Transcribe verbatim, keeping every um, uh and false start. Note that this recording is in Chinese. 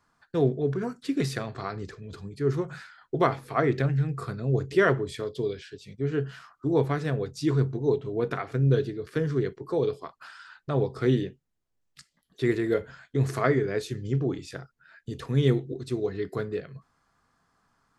那我我不知道这个想法你同不同意？就是说我把法语当成可能我第二步需要做的事情，就是如果发现我机会不够多，我打分的这个分数也不够的话，那我可以这个这个用法语来去弥补一下。你同意我就我这个观点吗？